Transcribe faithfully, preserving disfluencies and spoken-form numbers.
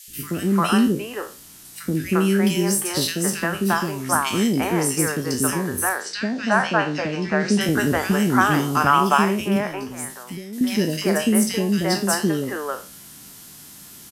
for unbeaten, from premium gifts to thirty-five flowers and irresistible desserts. Start by taking thirty percent with Prime on all body care and candles. Get a fifteen gem tulip.